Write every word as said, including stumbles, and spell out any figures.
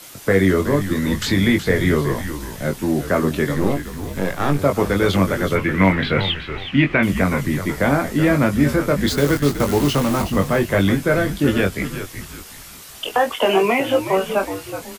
περίοδο, την υψηλή περίοδο ε, του καλοκαιριού, ε, αν τα αποτελέσματα κατά τη γνώμη σας ήταν ικανοποιητικά ή αν αντίθετα πιστεύετε ότι θα μπορούσαμε να έχουμε πάει καλύτερα και γιατί? Κοιτάξτε, νομίζω πως